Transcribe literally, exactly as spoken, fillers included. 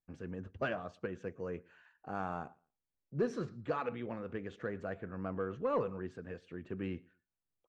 They made the playoffs, basically. Uh, this has got to be one of the biggest trades I can remember as well in recent history, to be